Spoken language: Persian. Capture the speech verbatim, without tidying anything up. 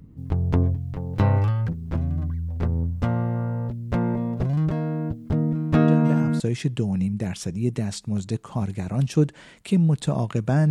افزایش دو و نیم درصدی دستمزد کارگران شد که متعاقباً